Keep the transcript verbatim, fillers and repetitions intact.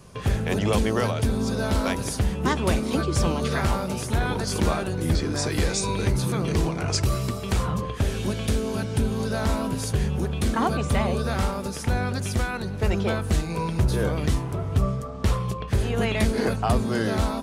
And you helped me realize it. Thank you. By the way, thank you so much for helping. Well, it's a lot easier to say yes to things when you're the one asking. I hope you stay. For the kids. Yeah. See you later. I'll see you.